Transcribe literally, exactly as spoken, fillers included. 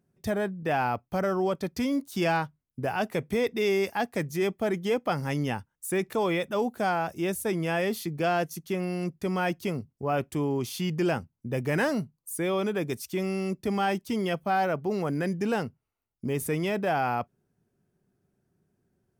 tarar da farar wata tinkiya da aka feɗe aka jefar gefen hanya, sai kawai ya ɗauka ya sanya ya shiga cikin tumakin, wato shi dilan. Daga nan sai wani daga cikin tumakin ya fara bin wannan dilan mai sanye da